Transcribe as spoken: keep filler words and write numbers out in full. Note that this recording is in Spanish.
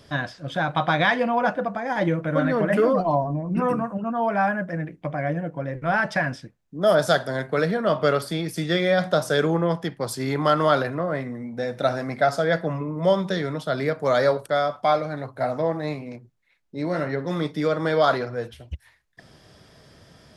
O sea, papagayo, no volaste papagayo, pero en el Coño, colegio yo, no, no, no, no, uno no volaba en el, en el papagayo en el colegio, no da chance. no, exacto, en el colegio no, pero sí, sí llegué hasta hacer unos tipos así manuales, ¿no? En, detrás de mi casa había como un monte y uno salía por ahí a buscar palos en los cardones y, y bueno, yo con mi tío armé varios, de hecho.